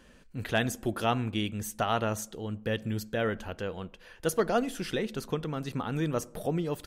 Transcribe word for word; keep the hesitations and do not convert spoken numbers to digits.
ein kleines Programm gegen Stardust und Bad News Barrett hatte. Und das war gar nicht so schlecht. Das konnte man sich mal ansehen, was Promi auf